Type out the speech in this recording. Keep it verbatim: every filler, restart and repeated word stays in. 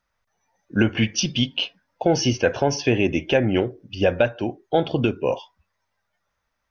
Le plus typique consiste à transférer des camions via bateau entre deux ports.